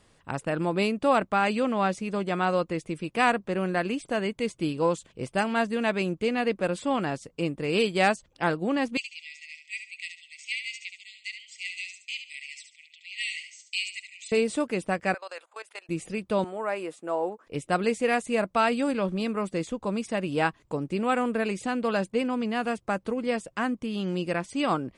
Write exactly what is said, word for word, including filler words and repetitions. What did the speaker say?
Hasta el momento, Arpaio no ha sido llamado a testificar, pero en la lista de testigos están más de una veintena de personas, entre ellas algunas víctimas de las prácticas policiales que fueron denunciadas en varias oportunidades. Este proceso, que está a cargo del juez del distrito Murray Snow, establecerá si Arpaio y los miembros de su comisaría continuaron realizando las denominadas patrullas anti-inmigración,